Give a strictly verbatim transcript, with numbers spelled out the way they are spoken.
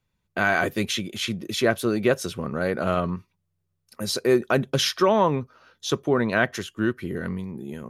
I, I think she she she absolutely gets this one, right? Um, a, a strong supporting actress group here. I mean, you know,